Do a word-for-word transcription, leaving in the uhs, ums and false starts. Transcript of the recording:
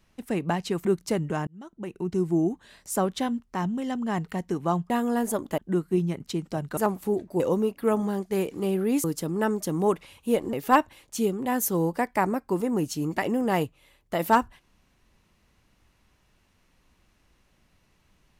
hai phẩy ba triệu được chẩn đoán mắc bệnh ung thư vú, sáu trăm tám mươi lăm nghìn ca tử vong đang lan rộng tại được ghi nhận trên toàn cầu. Dòng phụ của Omicron mang tên Neris R năm chấm một hiện tại Pháp chiếm đa số các ca mắc covid mười chín tại nước này. Tại Pháp,